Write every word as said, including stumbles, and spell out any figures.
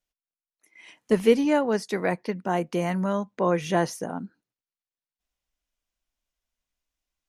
The video was directed by Daniel Borjesson.